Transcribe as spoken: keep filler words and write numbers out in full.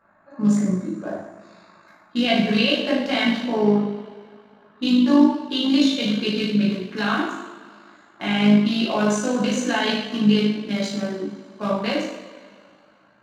Muslim people. He had great contempt for Hindu English educated middle class, and he also disliked Indian National Congress.